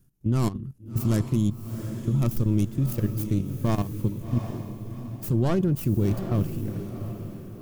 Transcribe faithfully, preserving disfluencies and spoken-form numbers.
None is likely to hustle me to search the bar full of people. So why don't you wait out here?